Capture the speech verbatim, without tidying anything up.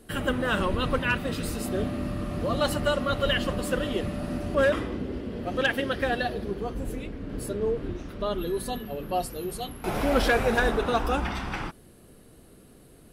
ختمناها وما كنا عارفين شو السيستم، والله ستر ما طلع شرطة سرية. المهم فطلع في مكان لا انتم توقفوا فيه تستنوا القطار ليوصل او الباص ليوصل، تكونوا شارين هاي البطاقة